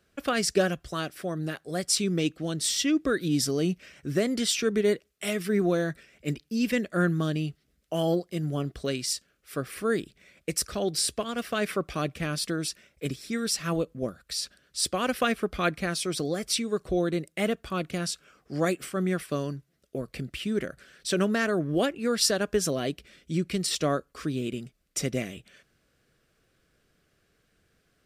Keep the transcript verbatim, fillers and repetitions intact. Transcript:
Spotify's got a platform that lets you make one super easily, then distribute it everywhere and even earn money all in one place for free. It's called Spotify for Podcasters, and here's how it works. Spotify for Podcasters lets you record and edit podcasts right from your phone or computer. So no matter what your setup is like, you can start creating today.